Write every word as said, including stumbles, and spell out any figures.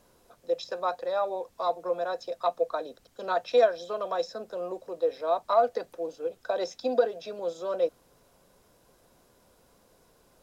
Deci se va crea o aglomerație apocaliptică. În aceeași zonă mai sunt în lucru deja alte puzuri care schimbă regimul zonei.